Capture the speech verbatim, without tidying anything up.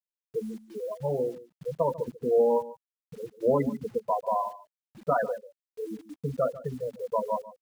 然后造成说，国语的爸爸不在了，所以现在现在的爸爸